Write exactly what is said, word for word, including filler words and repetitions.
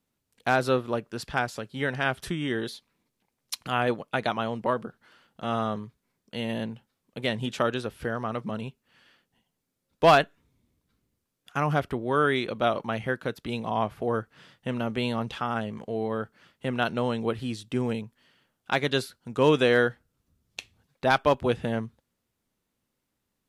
as of like this past like year and a half, two years, I, I got my own barber. Um, and again, he charges a fair amount of money, but I don't have to worry about my haircuts being off or him not being on time or him not knowing what he's doing. I could just go there, dap up with him,